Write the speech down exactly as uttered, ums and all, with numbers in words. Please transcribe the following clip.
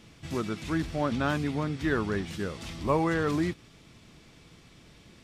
with a three point nine one gear ratio, low air leaf